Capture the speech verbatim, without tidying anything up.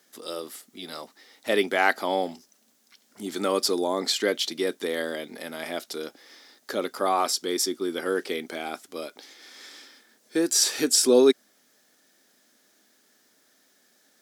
of, you know, heading back home, even though it's a long stretch to get there, and, and I have to cut across basically the hurricane path, but it's it's slowly